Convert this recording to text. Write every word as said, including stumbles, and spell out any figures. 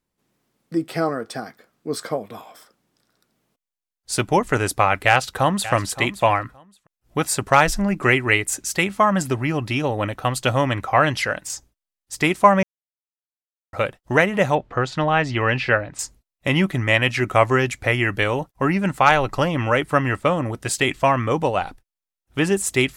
the counterattack was called off. Support for this podcast comes from State Farm. With surprisingly great rates, State Farm is the real deal when it comes to home and car insurance. State Farm is ready to help personalize your insurance. And you can manage your coverage, pay your bill, or even file a claim right from your phone with the State Farm mobile app. Visit State